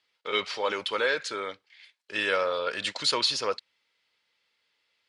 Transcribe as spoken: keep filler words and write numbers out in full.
euh, pour aller aux toilettes. euh, et, euh, et du coup, ça aussi, ça va